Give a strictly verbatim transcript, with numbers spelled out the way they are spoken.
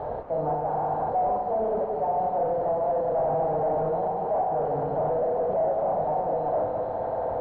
La Comisión de Investigación sobre el Cáncer del Parlamento de Cataluña cita a Florentino Pérez Preciado como caso de Rosa.